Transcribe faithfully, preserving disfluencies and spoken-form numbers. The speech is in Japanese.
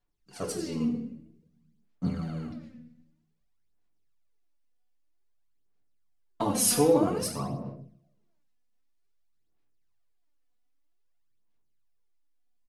殺人、うん。あ、そうなんですか。